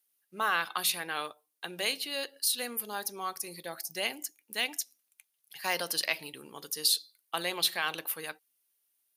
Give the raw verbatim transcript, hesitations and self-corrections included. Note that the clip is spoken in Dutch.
Maar als jij nou een beetje slim vanuit de marketinggedachte denkt, denkt, ga je dat dus echt niet doen. Want het is alleen maar schadelijk voor jou.